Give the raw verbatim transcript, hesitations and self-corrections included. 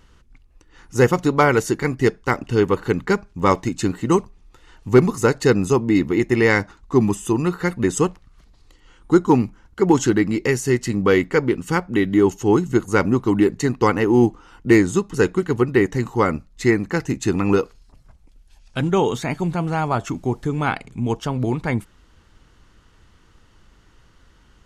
Giải pháp thứ ba là sự can thiệp tạm thời và khẩn cấp vào thị trường khí đốt, với mức giá trần do Bỉ và Italia cùng một số nước khác đề xuất. Cuối cùng, các bộ trưởng đề nghị e xê trình bày các biện pháp để điều phối việc giảm nhu cầu điện trên toàn e u để giúp giải quyết các vấn đề thanh khoản trên các thị trường năng lượng. Ấn Độ sẽ không tham gia vào trụ cột thương mại, một trong bốn thành